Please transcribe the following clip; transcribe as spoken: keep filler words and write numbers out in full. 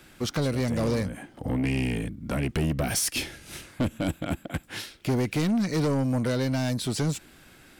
Euskal Herrian gaude. Honi dari Pays Basque. Quebecen edo Montrealen hain zuzen?